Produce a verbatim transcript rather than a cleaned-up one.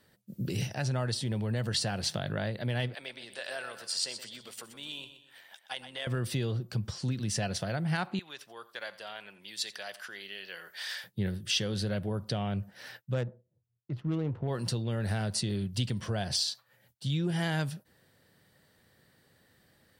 as an artist, you know, we're never satisfied, right? I mean, I maybe, I don't know if it's the same for you, but for me, I never feel completely satisfied. I'm happy with work that I've done and music I've created or, you know, shows that I've worked on, but it's really important to learn how to decompress. Do you have